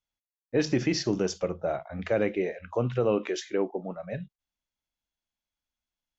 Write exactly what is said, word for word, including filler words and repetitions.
És difícil despertar, encara que en contra del que es creu comunament?